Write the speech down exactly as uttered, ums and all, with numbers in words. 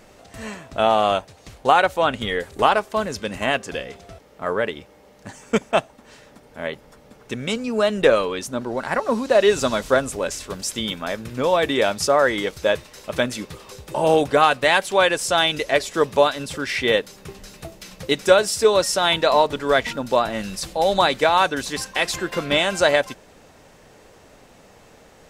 A uh, lot of fun here. A lot of fun has been had today already. Alright. Diminuendo is number one. I don't know who that is on my friends list from Steam. I have no idea. I'm sorry if that offends you. Oh god, that's why it assigned extra buttons for shit. It does still assign to all the directional buttons. Oh my god, there's just extra commands I have to...